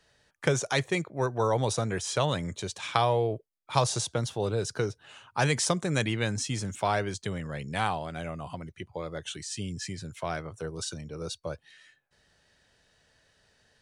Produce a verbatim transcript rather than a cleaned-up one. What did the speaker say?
Because I think we're we're almost underselling just how how suspenseful it is. Because I think something that even season five is doing right now, and I don't know how many people have actually seen season five if they're listening to this, but